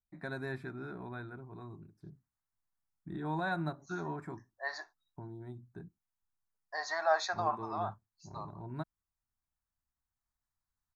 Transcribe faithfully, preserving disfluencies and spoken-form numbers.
Ankara'da yaşadığı olayları falan anlatıyor. Bir olay anlattı, o çok Ece, komiğime gitti. Ece ile Ayşe de Orada orada değil mi? orada. İkisi de Orada. orada. Onlar